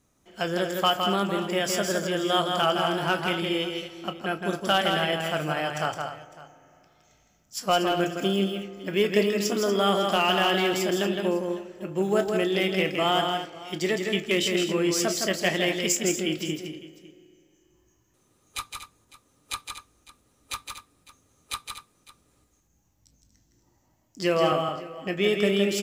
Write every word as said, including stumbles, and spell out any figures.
हज़रत फातिमा बिन्ते असद रज़ी अल्लाह ताला अन्हा के लिए अपना कुर्ता इनायत फरमाया था। सवाल नंबर तीन, नबी करीम सल्लल्लाहु ताला अलैहि वसल्लम को नबूवत मिलने के बाद हिजरत की पेशेनगोई सबसे पहले किसने की थी? जवाब, नबी करीम